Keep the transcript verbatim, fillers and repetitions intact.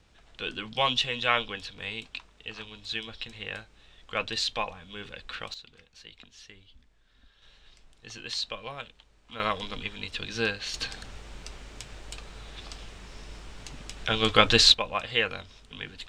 But the one change I'm going to make is I'm going to zoom back in here, grab this spotlight and move it across a bit so you can see. Is it this spotlight? No, that one doesn't even need to exist. I'm going to grab this spotlight here then and move it